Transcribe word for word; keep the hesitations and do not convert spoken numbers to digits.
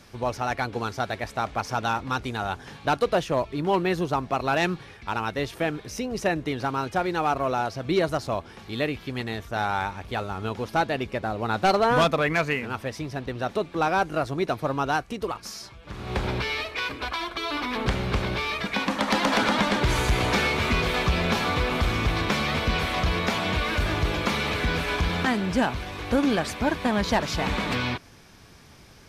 Futbol sala que han començat aquesta passada matinada. De tot això i molt més us en parlarem. Ara mateix fem cinc cèntims amb el Xavi Navarro, les vies de so, i l'Eric Jiménez aquí al meu costat. Eric, què tal? Bona tarda. Bona tarda, Ignasi. Anem a fer cinc cèntims de tot plegat, resumit en forma de titulars. En joc, tot l'esport a la xarxa.